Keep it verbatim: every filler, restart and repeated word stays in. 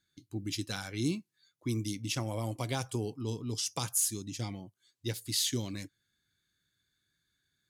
pubblicitari, quindi diciamo avevamo pagato lo, lo spazio diciamo di affissione